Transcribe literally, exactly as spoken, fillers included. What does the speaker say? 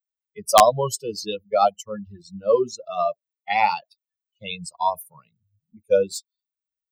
It's almost as if God turned his nose up at Cain's offering, because